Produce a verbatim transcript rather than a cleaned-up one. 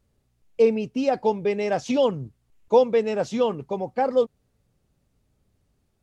emitía con veneración, con veneración, como Carlos